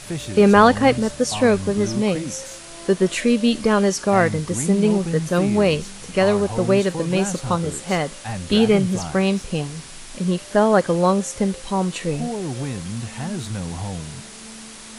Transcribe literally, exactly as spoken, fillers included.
The Amalekite met the stroke with his mace, but the tree beat down his guard and descending with its own weight, together with the weight of the mace upon his head, beat in his brain pan, and he fell like a long-stemmed palm tree. Poor wind has no home.